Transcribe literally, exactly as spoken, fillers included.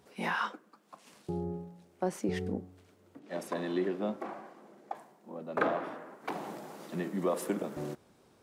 Ja. Was siehst du? Erst eine Leere oder danach eine Überfülle.